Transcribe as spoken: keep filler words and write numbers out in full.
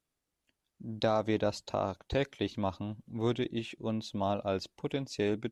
Da wir das tagtäglich machen, würde ich uns mal als potentiell